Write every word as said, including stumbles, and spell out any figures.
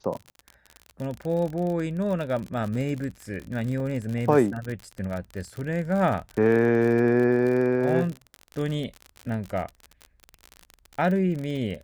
そう。このポーボーイのなんか、まあ、名物、まあ、ニューオーリンズ名物サンドイッチっていうのがあって、それが、へー。本当になんか、ある意味、